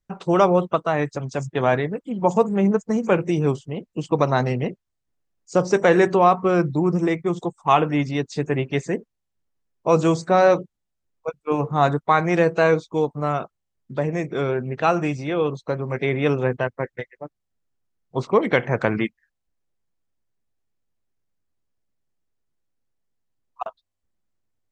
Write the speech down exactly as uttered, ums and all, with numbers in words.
थोड़ा बहुत पता है चमचम के बारे में कि बहुत मेहनत नहीं पड़ती है उसमें, उसको बनाने में। सबसे पहले तो आप दूध लेके उसको फाड़ लीजिए अच्छे तरीके से। और जो उसका जो हाँ जो पानी रहता है उसको अपना बहने अ, निकाल दीजिए, और उसका जो मटेरियल रहता है फटने के बाद उसको इकट्ठा कर लीजिए।